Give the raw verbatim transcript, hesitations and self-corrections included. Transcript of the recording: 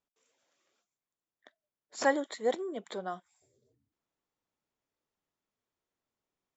салют верни нептуна